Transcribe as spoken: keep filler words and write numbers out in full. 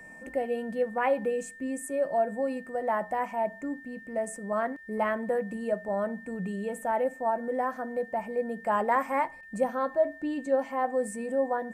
करेंगे y dash p से और वो इक्वल आता है to P plus one lambda D upon two D. ये सारे फॉर्मूला हमने पहले निकाला है, जहाँ पर p जो है वो जीरो वन